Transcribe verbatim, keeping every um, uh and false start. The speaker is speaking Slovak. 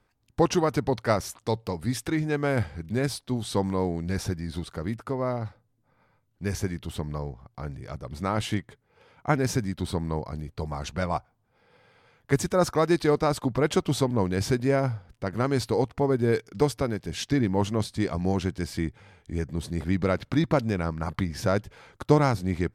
Počúvate podcast Toto vystrihneme. Dnes tu so mnou nesedí Zuzka Vítková, nesedí tu so mnou ani Adam Znášik a nesedí tu so mnou ani Tomáš Bela. Keď si teraz kladiete otázku, prečo tu so mnou nesedia, tak namiesto odpovede dostanete štyri možnosti a môžete si jednu z nich vybrať, prípadne nám napísať, ktorá z nich je